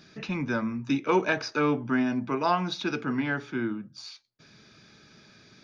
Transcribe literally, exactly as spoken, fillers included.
In the Kingdom, the O X O brand belongs to the Premier Foods.